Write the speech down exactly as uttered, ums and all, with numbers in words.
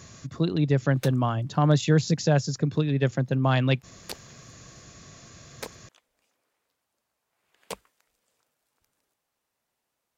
completely different than mine. Thomas, your success is completely different than mine. Like,